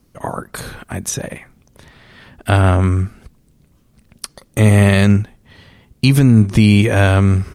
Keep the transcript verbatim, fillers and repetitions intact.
arc, I'd say. Um, and even the um,